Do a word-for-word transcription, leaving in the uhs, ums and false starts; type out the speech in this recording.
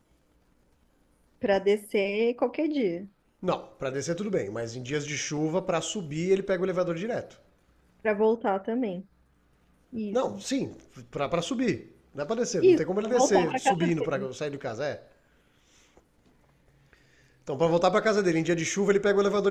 Pra descer qualquer dia. Não, pra descer tudo bem, mas em dias de chuva, pra subir, ele pega o elevador direto. Pra voltar também. Isso. Não, sim, pra, pra subir. Não é pra descer, não Isso, tem como ele pra voltar descer pra casa subindo pra dele. sair de casa, é. Então, pra voltar pra casa dele em dia de chuva, ele pega o elevador